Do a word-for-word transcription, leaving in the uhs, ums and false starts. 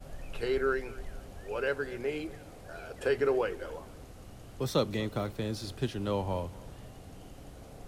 catering, whatever you need. Uh, take it away, Noah. What's up, Gamecock fans? This is pitcher Noah Hall.